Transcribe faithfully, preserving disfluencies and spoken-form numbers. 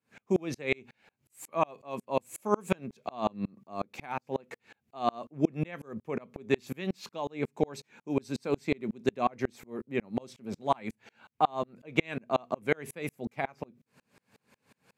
who was a, a, a fervent um, uh, Catholic, uh, would never have put up with this. Vin Scully, of course, who was associated with the Dodgers for you know most of his life, um, again, a, a very faithful Catholic